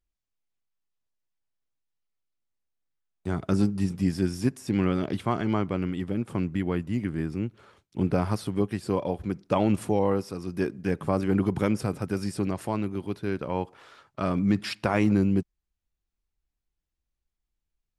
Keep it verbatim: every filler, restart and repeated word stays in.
Ja, also die, diese Sitzsimulation. Ich war einmal bei einem Event von B Y D gewesen und da hast du wirklich so auch mit Downforce, also der, der quasi, wenn du gebremst hast, hat er sich so nach vorne gerüttelt, auch ähm, mit Steinen, mit